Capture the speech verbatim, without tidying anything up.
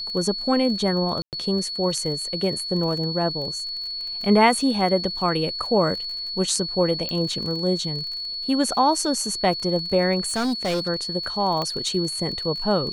was appointed general of the king's forces against the northern rebels, and as he headed the party at court, which supported the ancient religion, he was also suspected of bearing some favor to the cause which he was sent to oppose.